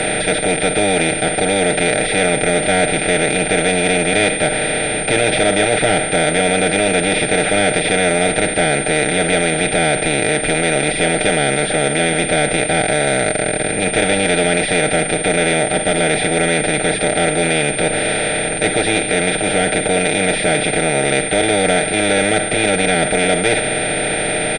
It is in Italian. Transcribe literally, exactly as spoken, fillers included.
ascoltatori, a coloro che si erano prenotati per intervenire in diretta, che non ce l'abbiamo fatta, abbiamo mandato in onda dieci telefonate, ce n'erano altrettante, li abbiamo invitati, eh, più o meno li stiamo chiamando, insomma, li abbiamo invitati a eh, intervenire domani sera, tanto torneremo a parlare sicuramente di questo argomento. E così eh, mi scuso anche con i messaggi che non ho letto. Allora, il mattino di Napoli, la beffa